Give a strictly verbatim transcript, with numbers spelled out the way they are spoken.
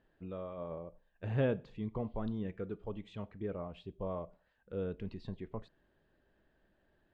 هاد في une compagnie هكا دو برودكسيون كبيره، جو سي با twentieth century fox